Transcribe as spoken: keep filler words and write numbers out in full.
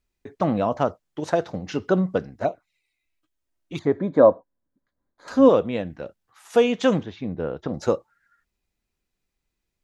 动摇他独裁统治根本的一些比较侧面的非政治性的政策，